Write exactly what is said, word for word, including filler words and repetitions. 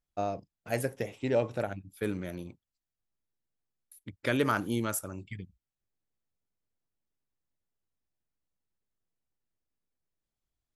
عايزك تحكي لي اكتر عن الفيلم يعني. بيتكلم عن ايه مثلا كده؟